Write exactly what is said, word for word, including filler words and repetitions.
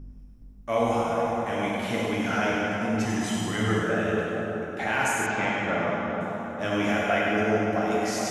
Oh, and we can't, we hiked into this riverbed past the campground, and we had like little bikes